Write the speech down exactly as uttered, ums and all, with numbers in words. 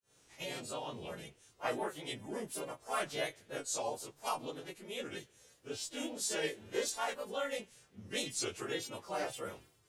Hands-on learning by working in groups on a project that solves a problem in the community. The students say this type of learning beats a traditional classroom.